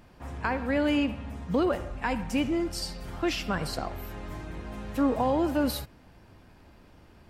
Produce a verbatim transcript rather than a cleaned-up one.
I really blew it. I didn't push myself through all of those